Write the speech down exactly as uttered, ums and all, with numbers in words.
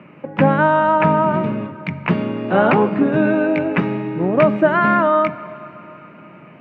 青くもろさ